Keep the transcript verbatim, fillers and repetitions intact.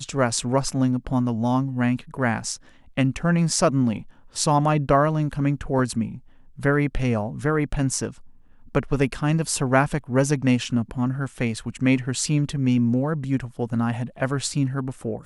dress rustling upon the long rank grass, and turning suddenly, saw my darling coming towards me, very pale, very pensive, but with a kind of seraphic resignation upon her face which made her seem to me more beautiful than I had ever seen her before.